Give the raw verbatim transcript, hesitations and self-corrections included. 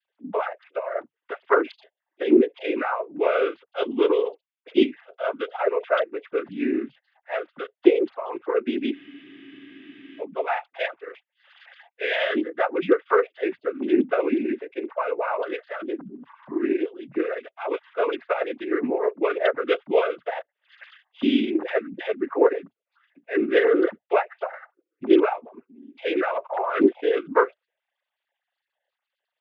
Black Star. The first thing that came out was a little piece of the title track, which was used as the theme song for a B B C of the Black Panthers. And that was your first taste of new Bowie music in quite a while, and it sounded really good. I was so excited to hear more of whatever this was that he had, had recorded. And then Black Star, new album, came out on his birthday.